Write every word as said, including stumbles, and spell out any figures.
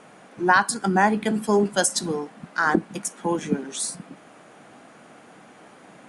Latin American Film Festival and exposures.